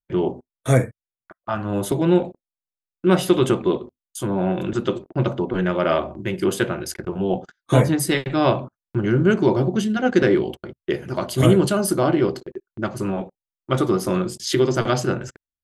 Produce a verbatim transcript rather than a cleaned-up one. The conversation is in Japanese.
ど、はい。あの、そこの、まあ、人とちょっと、その、ずっとコンタクトを取りながら勉強してたんですけども、そはい。の先生が、ニュルンベルクは外国人だらけだよとか言って、だから君はい。にもチャンスがあるよとか言って、なんかその、まあ、ちょっとその仕事探してたんです